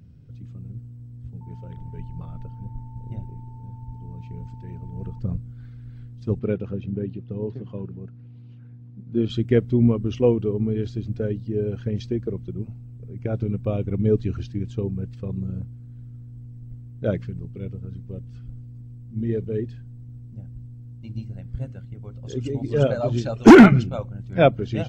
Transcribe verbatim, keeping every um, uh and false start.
wat hij van hem. Vond ik in feite een beetje matig. Hè? Ja. Ik bedoel, als je vertegenwoordigt dan is het wel prettig als je een beetje op de hoogte gehouden wordt. Dus ik heb toen maar besloten om eerst eens een tijdje geen sticker op te doen. Ik had toen een paar keer een mailtje gestuurd zo met van... Uh, ja, ik vind het wel prettig als ik wat meer weet. Ja. Niet, niet alleen prettig, je wordt als gesponsord ja, ook zelf aangesproken natuurlijk. Ja, precies.